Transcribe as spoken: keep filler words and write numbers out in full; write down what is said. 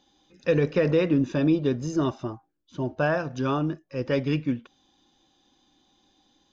est le cadet d'une famille de dix enfants. Son père, John, est agriculteur.